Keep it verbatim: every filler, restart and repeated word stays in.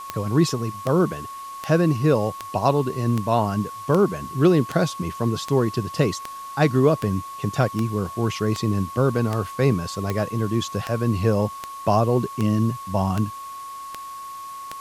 and recently bourbon. Heaven Hill Bottled in Bond Bourbon really impressed me from the story to the taste. I grew up in Kentucky where horse racing and bourbon are famous, and I got introduced to Heaven Hill Bottled in Bond